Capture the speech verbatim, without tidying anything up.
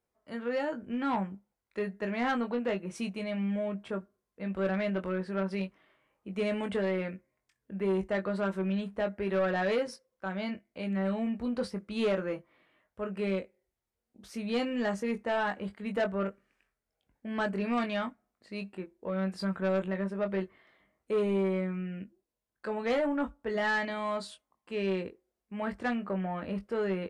En realidad no, te terminas dando cuenta de que sí tiene mucho empoderamiento, por decirlo así, y tiene mucho de, de esta cosa feminista, pero a la vez también en algún punto se pierde, porque si bien la serie está escrita por un matrimonio, sí, que obviamente son los creadores de La Casa de Papel, eh, como que hay algunos planos que muestran como esto de